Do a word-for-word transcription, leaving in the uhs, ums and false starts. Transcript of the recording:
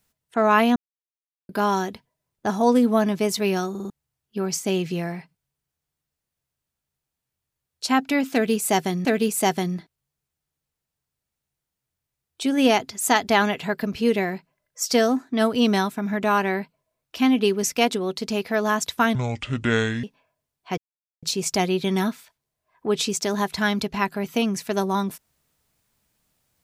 For I am God, the Holy One of Israel, your Savior. Chapter thirty-seven. thirty-seven. Juliet sat down at her computer. Still no email from her daughter. Kennedy was scheduled to take her last final today. Had she studied enough? Would she still have time to pack her things for the long